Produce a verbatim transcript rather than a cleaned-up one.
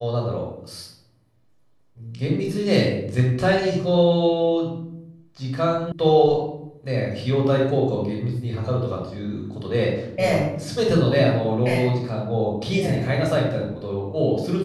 もうなんだろう、す厳密にね、絶対にこう、時間と、ね、費用対効果を厳密に測るとかっていうことで、もうええ、すべてのね、あの労ええ、働時間を金銭にええ、変えなさいみたいなことをする